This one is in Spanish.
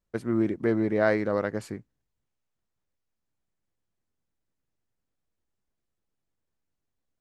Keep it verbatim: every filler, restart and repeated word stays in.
Pues vivir, viviría ahí, la verdad que sí.